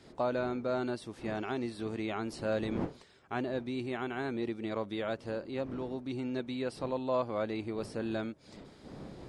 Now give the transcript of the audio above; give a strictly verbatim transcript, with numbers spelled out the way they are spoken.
قال أنبانا سفيان عن الزهري عن سالم عن أبيه عن عامر بن ربيعة يبلغ به النبي صلى الله عليه وسلم